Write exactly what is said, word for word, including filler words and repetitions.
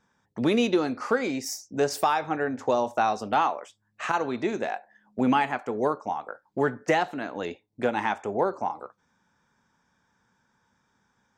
We need to increase this five hundred twelve thousand dollars. How do we do that? We might have to work longer. We're definitely going to have to work longer.